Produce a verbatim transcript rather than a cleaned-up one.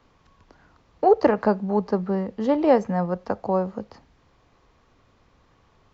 утро как будто бы железное вот такой вот